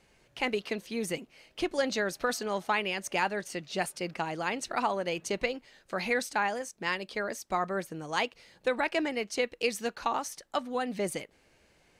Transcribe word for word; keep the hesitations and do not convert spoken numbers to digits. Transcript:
can be confusing. Kiplinger's Personal Finance gathered suggested guidelines for holiday tipping for hairstylists, manicurists, barbers, and the like. The recommended tip is the cost of one visit.